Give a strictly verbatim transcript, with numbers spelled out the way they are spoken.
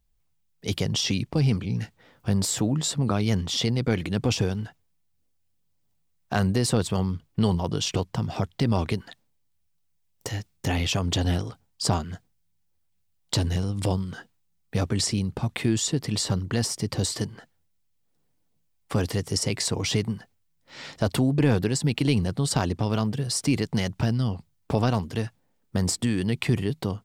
Ikke en sky på himmelen, og en sol som ga gjenskinn i bølgene på sjøen. Andy så ut som om noen hadde slått ham hardt i magen. Det dreier seg om Janelle, sa han. Janelle Vaughn, ved appelsinpakkhuset til Sunblest i Tustin. For trettiseks år siden, da to brødre som ikke lignet noe særlig på hverandre, stirret ned på henne og på hverandre, mens duene kurret og